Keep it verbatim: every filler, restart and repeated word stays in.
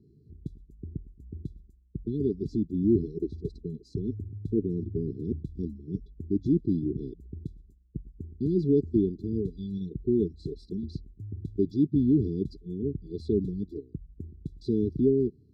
Now that the C P U head is just about set, we're going to go ahead and mount the G P U head. As with the entire Allenow cooling systems, the G P U heads are also modular. So if you're